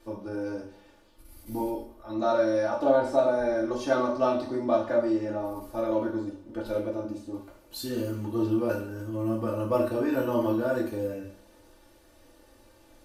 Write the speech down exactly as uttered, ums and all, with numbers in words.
boh, andare a attraversare l'Oceano Atlantico in barca a vela, fare robe così, mi piacerebbe tantissimo. Sì, cose belle, una, una barca a vela no, magari che